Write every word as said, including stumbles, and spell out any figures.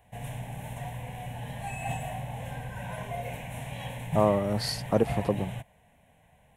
اه، س- عارفها طبعا.